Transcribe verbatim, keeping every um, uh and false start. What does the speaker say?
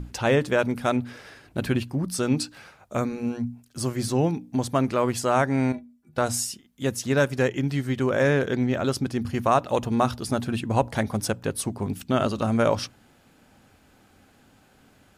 geteilt werden kann, natürlich gut sind. Ähm, sowieso muss man, glaube ich, sagen, dass jetzt jeder wieder individuell irgendwie alles mit dem Privatauto macht, ist natürlich überhaupt kein Konzept der Zukunft, ne? Also da haben wir auch